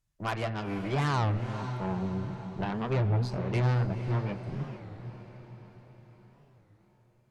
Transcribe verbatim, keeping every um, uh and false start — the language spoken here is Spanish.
Mariana Vivian, con la novia Rosa Adriana, la novia